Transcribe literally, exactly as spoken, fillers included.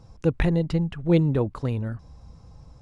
The Penitent Window Cleaner.